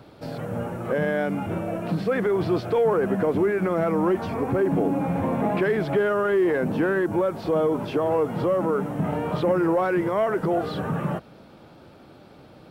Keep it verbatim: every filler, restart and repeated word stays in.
and to see if it was a story, because we didn't know how to reach the people. Case Gary and Jerry Bledsoe, the Charlotte Observer, started writing articles